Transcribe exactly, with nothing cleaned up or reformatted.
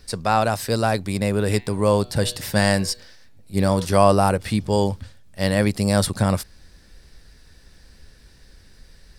it's about, I feel like, being able to hit the road, touch the fans, you know, draw a lot of people, and everything else will kind of